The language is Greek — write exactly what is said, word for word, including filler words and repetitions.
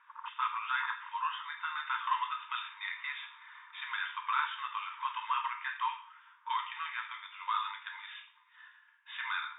Στα μπλουζάκια που φορούσαν ήταν τα χρώματα της Παλαιστινιακής σημαίας. Το πράσινο, το λευκό, το μαύρο και το κόκκινο. Γι' αυτό και τους βάλαμε κι εμείς σήμερα.